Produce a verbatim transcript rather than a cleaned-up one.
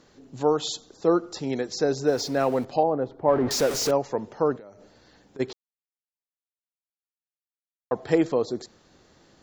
verse thirteen, it says this, "Now when Paul and his party set sail from Perga, they came to Paphos,